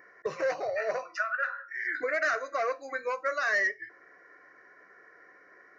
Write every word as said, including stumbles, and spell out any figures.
โอ้โหชอบนะมึงต้องถามกูก่อนว่ากูเป็นงบเท่าไหร่